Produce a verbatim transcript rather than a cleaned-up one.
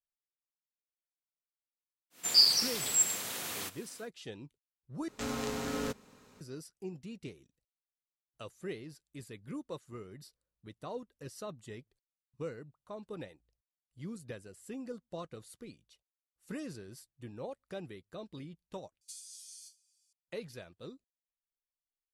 In this section, which is in detail. A phrase is a group of words without a subject-verb component, used as a single part of speech. Phrases do not convey complete thoughts. Example: